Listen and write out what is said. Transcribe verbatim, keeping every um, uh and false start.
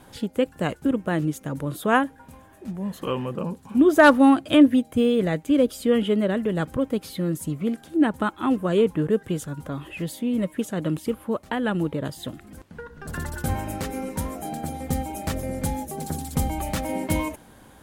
architecte urbaniste. Bonsoir. Bonsoir, madame. Nous avons invité la Direction générale de la protection civile qui n'a pas envoyé de représentant. Je suis Nafis Adam Sirfo à la modération.